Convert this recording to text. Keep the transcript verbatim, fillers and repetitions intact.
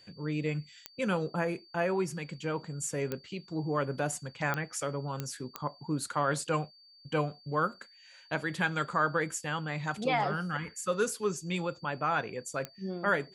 reading. You know, I, I always make a joke and say the people who are the best mechanics are the ones who whose cars don't don't work. Every time their car breaks down, they have to yes. learn, right? So this was me with my body. It's like, mm. all right,